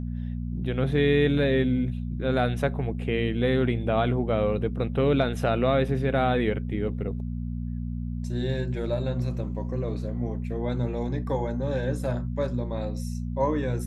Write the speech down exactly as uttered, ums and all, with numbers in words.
Yo no sé, el, el- la lanza como que le brindaba al jugador. De pronto lanzarlo a veces era divertido, pero Sí, yo la lanza tampoco la usé mucho. Bueno, lo único bueno de esa, pues lo más obvio es